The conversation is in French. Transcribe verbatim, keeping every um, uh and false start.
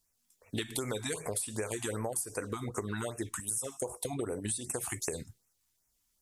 L'hebdomadaire considère également cet album comme l'un des plus importants de la musique africaine.